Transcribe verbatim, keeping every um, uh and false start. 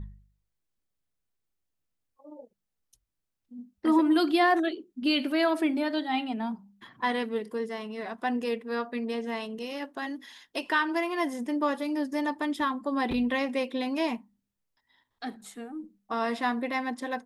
तो हम लोग यार गेटवे ऑफ इंडिया तो जाएंगे ना। अरे बिल्कुल जाएंगे अपन, गेटवे ऑफ इंडिया जाएंगे अपन। एक काम करेंगे ना, जिस दिन पहुंचेंगे उस दिन अपन शाम को मरीन ड्राइव देख लेंगे। अच्छा। और शाम के टाइम अच्छा लगता